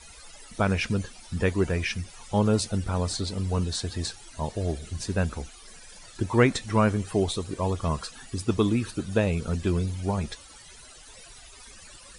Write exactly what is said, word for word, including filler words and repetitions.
Banishment and degradation, honours and palaces and wonder cities are all incidental. The great driving force of the oligarchs is the belief that they are doing right.